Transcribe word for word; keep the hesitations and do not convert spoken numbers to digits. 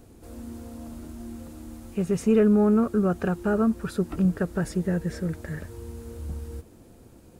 Es decir, el mono lo atrapaban por su incapacidad de soltar.